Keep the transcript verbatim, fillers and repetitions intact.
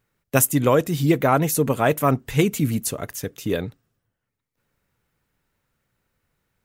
dass die Leute hier gar nicht so bereit waren, Pay-T V zu akzeptieren.